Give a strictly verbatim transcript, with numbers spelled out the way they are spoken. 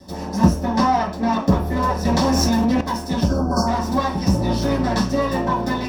Застывает на апофеозе мысли непостижимой размахи снежинок, делимо вдали